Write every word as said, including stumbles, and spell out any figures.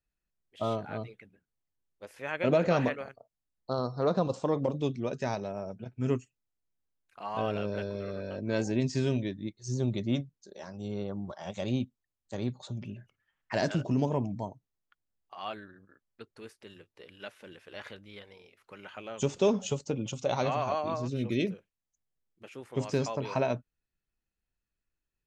مش اه اه. قاعدين كده. بس في حاجات خلي بالك بتبقى انا ب... حلوه. اه خلي بالك انا بتفرج برضو دلوقتي على بلاك ميرور. اه لا، بلاك ميرور آه نازلين سيزون جديد، سيزون جديد يعني م- غريب، غريب اقسم بالله. حلقاتهم لا. كلهم اغرب من بعض. اه البلوت تويست اللي بت... اللفه اللي في الاخر دي يعني في كل حلقه شفته؟ بتبقى. شفت ال... شفت اي اه حاجه في الح... في اه اه آه، السيزون الجديد؟ شفت. بشوفه مع شفت يا اسطى اصحابي والله. الحلقه